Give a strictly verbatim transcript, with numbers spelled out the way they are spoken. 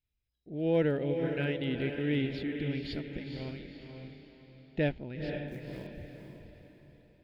Water over ninety degrees, you're doing something wrong. Definitely something wrong.